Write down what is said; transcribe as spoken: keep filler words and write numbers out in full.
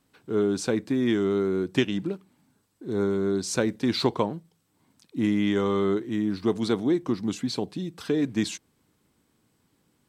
Euh, ça a été euh, terrible, euh, ça a été choquant, et, euh, et je dois vous avouer que je me suis senti très déçu.